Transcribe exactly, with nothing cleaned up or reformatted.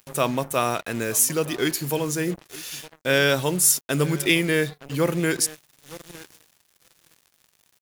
Matta, Matta en uh, Sila die uitgevallen zijn. Uh, Hans. En dan moet één uh, Jorne...